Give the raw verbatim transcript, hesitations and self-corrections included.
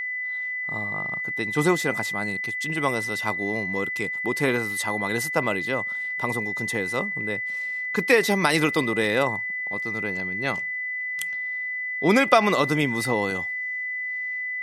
어, 그때 조세호 씨랑 같이 많이 이렇게 찜질방에서 자고 뭐 이렇게 모텔에서도 자고 막 이랬었단 말이죠. 방송국 근처에서. 근데 그때 참 많이 들었던 노래예요. 어떤 노래냐면요. 오늘 밤은 어둠이 무서워요.